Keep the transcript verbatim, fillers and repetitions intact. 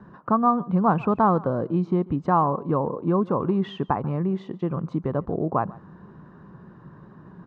刚刚田管说到的一些比较有悠久历史、百年历史这种级别的博物馆，